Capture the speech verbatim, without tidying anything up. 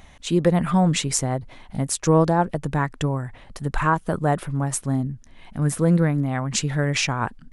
She had been at home, she said, and had strolled out at the back door to the path that led from West Lynne, and was lingering there when she heard a shot.